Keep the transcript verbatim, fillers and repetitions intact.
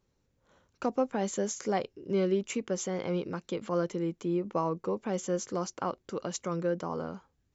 copper prices slid nearly three percent amid market volatility while gold prices lost out to A stronger dollar